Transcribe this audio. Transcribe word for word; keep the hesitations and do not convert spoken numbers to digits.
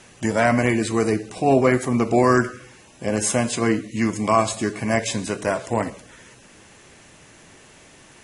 Delaminate is where they pull away from the board, and essentially you've lost your connections at that point.